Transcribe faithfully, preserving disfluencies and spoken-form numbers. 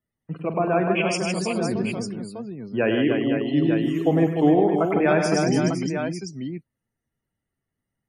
Tem que trabalhar e deixar as crianças sozinhas. E aí, e aí, e aí fomentou a criar esses mitos.